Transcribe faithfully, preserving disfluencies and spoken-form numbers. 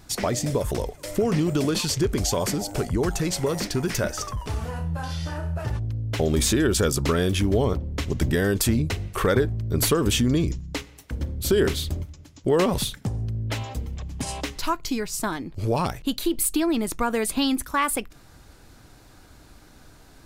Spicy Buffalo. Four new delicious dipping sauces put your taste buds to the test. Only Sears has the brands you want, with the guarantee, credit, and service you need. Sears. Where else? Talk to your son. Why? He keeps stealing his brother's Hanes Classic